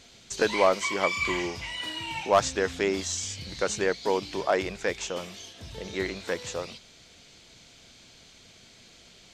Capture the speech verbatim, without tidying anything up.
Instead, ones you have to wash their face because they are prone to eye infection and ear infection.